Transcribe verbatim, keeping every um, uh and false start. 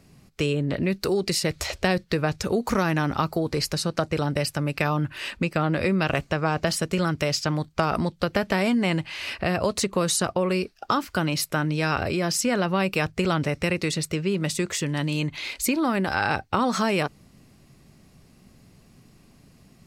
Nyt uutiset täyttyvät Ukrainan akuutista sotatilanteesta, mikä on, mikä on ymmärrettävää tässä tilanteessa, mutta, mutta tätä ennen otsikoissa oli Afganistan ja, ja siellä vaikeat tilanteet, erityisesti viime syksynä, niin silloin Al-Hayat